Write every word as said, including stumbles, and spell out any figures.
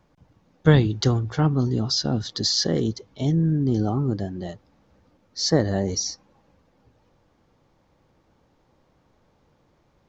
"Pray don't trouble yourself to say it any longer than that," said Alice.